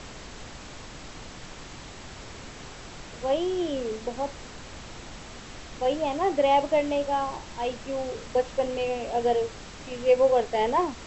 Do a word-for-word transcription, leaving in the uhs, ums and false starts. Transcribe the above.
वही बहुत, वही है ना, ग्रैब करने का आईक्यू बचपन में अगर चीजें वो करता है ना।